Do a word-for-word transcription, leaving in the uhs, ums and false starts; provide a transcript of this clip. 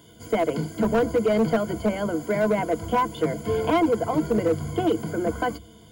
setting to once again tell the tale of Brer Rabbit's capture and his ultimate escape from the clutches